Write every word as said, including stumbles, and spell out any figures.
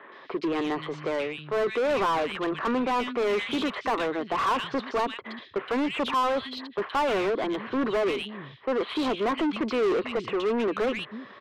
to be unnecessary, for as they arrived, when coming downstairs, she discovered that the house was swept, the furniture polished, the fire lit, and the food ready, so that she had nothing to do except to ring the great